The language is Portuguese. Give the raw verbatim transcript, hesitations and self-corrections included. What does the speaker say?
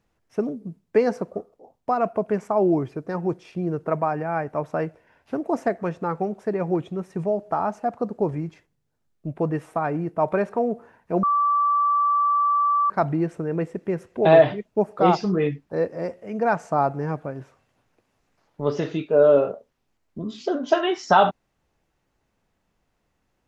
Você não pensa, co- para pra pensar hoje, você tem a rotina, trabalhar e tal, sair. Você não consegue imaginar como que seria a rotina se voltasse a época do Covid, não poder sair e tal. Parece que é um, é uma cabeça, né? Mas você pensa, pô, mas como é É, que eu vou é ficar? isso mesmo. É, é- é engraçado, né, rapaz? Você fica. Você, você nem sabe